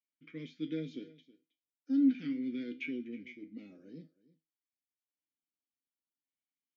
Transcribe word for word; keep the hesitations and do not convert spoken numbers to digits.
across the desert, and how their children should marry.